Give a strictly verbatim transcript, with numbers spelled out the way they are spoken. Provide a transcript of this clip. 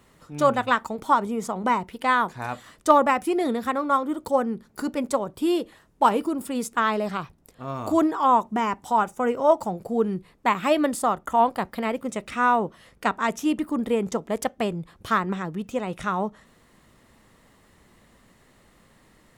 โจทย์หลักๆของพอร์ตจะอยู่สองแบบพี่ก้าวโจทย์แบบที่หนึ่งนะคะน้องๆทุกคนคือเป็นโจทย์ที่ปล่อยให้คุณฟรีสไตล์เลยค่ะคุณออกแบบพอร์ตโฟลิโอของคุณแต่ให้มันสอดคล้องกับคณะที่คุณจะเข้ากับอาชีพที่คุณเรียนจบและจะเป็นผ่านมหาวิทยาลัยเขา